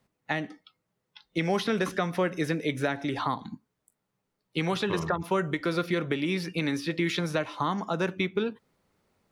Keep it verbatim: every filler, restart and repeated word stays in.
And emotional discomfort isn't exactly harm. Emotional discomfort because of your beliefs in institutions that harm other people